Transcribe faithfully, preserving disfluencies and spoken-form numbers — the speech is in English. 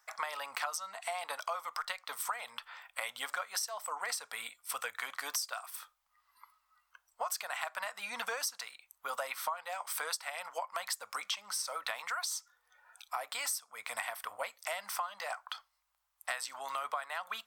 blackmailing cousin, and an overprotective friend, and you've got yourself a recipe for the good, good stuff. What's going to happen at the university? Will they find out firsthand what makes the breaching so dangerous? I guess we're going to have to wait and find out. As you all know by now, we